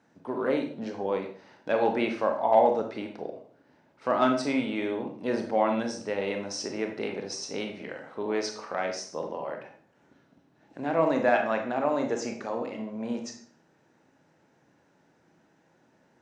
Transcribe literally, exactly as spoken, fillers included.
great joy that will be for all the people. For unto you is born this day in the city of David a Savior, who is Christ the Lord. And not only that, like not only does he go and meet